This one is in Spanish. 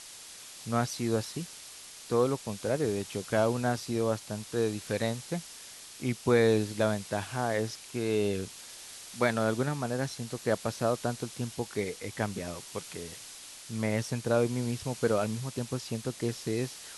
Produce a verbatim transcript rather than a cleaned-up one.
No ha sido así, todo lo contrario, de hecho cada una ha sido bastante diferente y pues la ventaja es que, bueno, de alguna manera siento que ha pasado tanto el tiempo que he cambiado porque me he centrado en mí mismo, pero al mismo tiempo siento que ese es